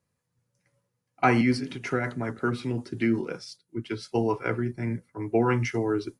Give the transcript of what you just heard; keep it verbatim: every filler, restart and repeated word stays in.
I use it to track my personal to-do list, which is full of everything from boring chores